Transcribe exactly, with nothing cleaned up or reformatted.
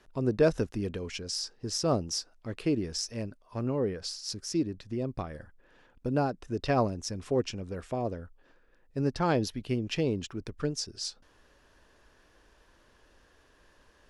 On the death of Theodosius, his sons, Arcadius and Honorius, succeeded to the empire, but not to the talents and fortune of their father, and the times became changed with the princes.